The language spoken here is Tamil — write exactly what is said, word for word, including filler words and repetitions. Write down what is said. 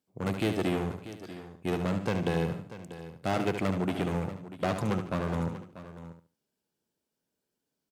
உனக்கே தெரியும், இது மந்த் எண்டு, டார்கெட்லாம் முடிக்கணும், டாக்குமெண்ட் பண்ணணும்.